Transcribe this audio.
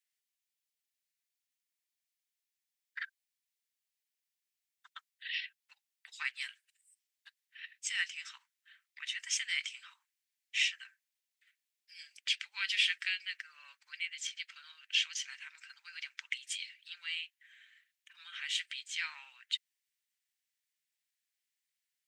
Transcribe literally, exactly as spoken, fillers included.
不怀念了，现在挺好，我觉得现在也挺好。是的，嗯，只不过就是跟那个国内的亲戚朋友说起来，他们可能会有点不理解，因为他们还是比较